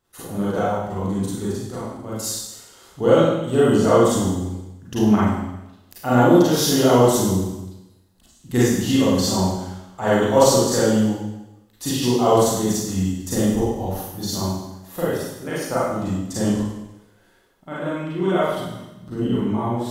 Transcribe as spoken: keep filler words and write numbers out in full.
for another plugin to get it done. But well, here is how to do mine, and I will just show you how to get the key of the song. I will also tell you, teach you how to get the tempo of the song. First, let's start with the tempo, and then you will have to bring your mouse